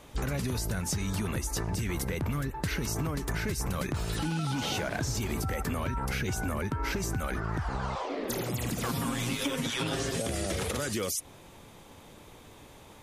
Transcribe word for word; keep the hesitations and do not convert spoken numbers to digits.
Радиостанция «Юность» девять пять ноль шесть ноль шесть ноль. И еще раз девять пять ноль шесть ноль шесть ноль. Радио